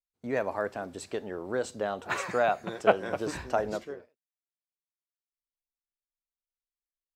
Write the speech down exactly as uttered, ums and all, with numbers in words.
you have a hard time just getting your wrist down to the strap to just tighten up.